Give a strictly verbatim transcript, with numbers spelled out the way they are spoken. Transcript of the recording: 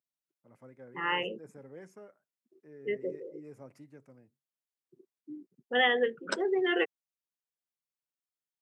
a la fábrica de vinos, Ay. de cerveza eh, y, de, y de salchichas también. Para las salchichas de la